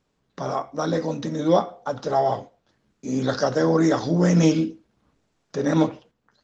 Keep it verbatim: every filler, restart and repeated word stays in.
para darle continuidad al trabajo. Y la categoría juvenil tenemos